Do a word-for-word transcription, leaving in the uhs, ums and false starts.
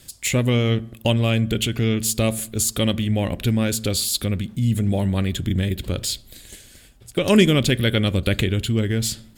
travel, online, digital stuff is going to be more optimized. There's going to be even more money to be made, but it's only going to take like another decade or two, I guess.